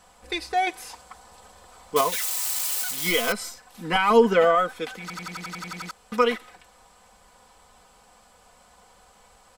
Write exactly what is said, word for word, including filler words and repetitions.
fifty states? Well, yes. Now there are fifty. Buddy.